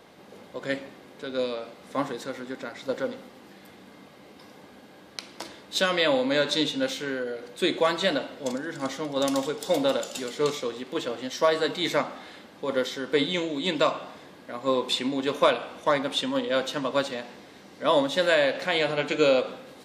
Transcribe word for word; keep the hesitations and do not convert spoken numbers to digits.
OK， 这个防水测试就展示到这里。下面我们要进行的是最关键的，我们日常生活当中会碰到的，有时候手机不小心摔在地上，或者是被硬物硬到，然后屏幕就坏了，换一个屏幕也要千把块钱。然后我们现在看一下它的这个